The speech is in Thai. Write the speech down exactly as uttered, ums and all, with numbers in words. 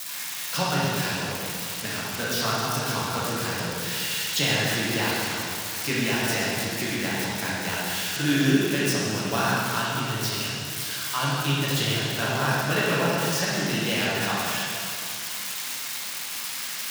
เข้าไปในคารนะครับ the trust of the talk ก็คือคารแจมกิริยากิริยาแจมกิริยาของการยัดหรือเป็นสมมติว่า unintentional unintentional แปลว่าไม่ได้แปลว่าฉันอยู่ในแนวนะครับ